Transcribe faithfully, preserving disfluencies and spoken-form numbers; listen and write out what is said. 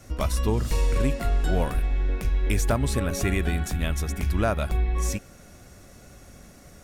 Pastor Rick Warren. Estamos en la serie de enseñanzas titulada